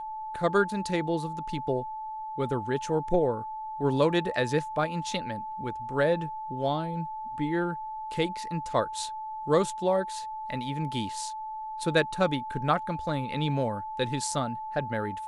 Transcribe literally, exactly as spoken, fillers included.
cupboards and tables of the people, whether rich or poor, were loaded as if by enchantment with bread, wine, beer, cakes and tarts, roast larks, and even geese, so that Tubby could not complain any more that his son had married